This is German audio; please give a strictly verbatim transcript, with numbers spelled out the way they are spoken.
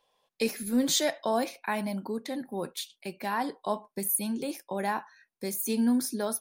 Ich wünsche euch einen guten Rutsch, egal ob besinnlich oder besinnungslos.